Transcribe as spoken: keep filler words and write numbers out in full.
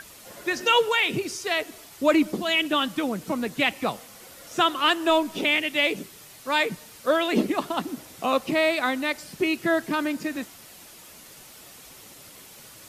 There's no way he said what he planned on doing from the get-go. Some unknown candidate, right? Early on. Okay, our next speaker coming to the